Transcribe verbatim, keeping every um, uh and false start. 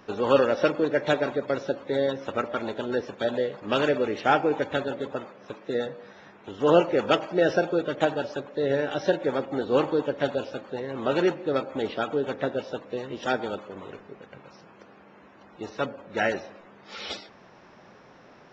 ज़ोहर और असर को इकट्ठा करके पढ़ सकते हैं सफर पर निकलने से पहले, मगरिब और इशा को इकट्ठा करके पढ़ सकते हैं, ज़ोहर के वक्त में असर को इकट्ठा कर सकते हैं, असर के वक्त में ज़ोहर को इकट्ठा कर सकते हैं, मगरिब के वक्त में इशा को इकट्ठा कर सकते हैं, इशा के वक्त में मगरिब को इकट्ठा कर सकते हैं। ये सब जायज़ है।